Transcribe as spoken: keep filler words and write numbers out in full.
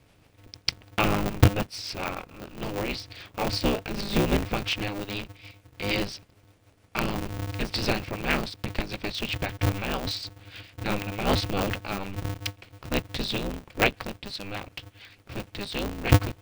Um, but that's uh, no worries. Also, zoom in functionality is um, is designed for mouse, because if I switch back to a mouse, now I'm in the mouse mode, um, click to zoom, right click to zoom out, click to zoom, right click